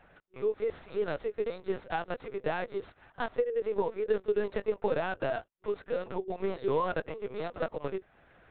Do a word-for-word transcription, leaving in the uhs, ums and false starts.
e oficina referentes às atividades a serem desenvolvidas durante a temporada, buscando o melhor atendimento da comunidade.